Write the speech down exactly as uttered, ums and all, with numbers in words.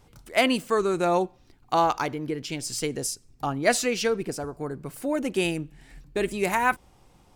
any further, though, uh, I didn't get a chance to say this on yesterday's show because I recorded before the game. But if you have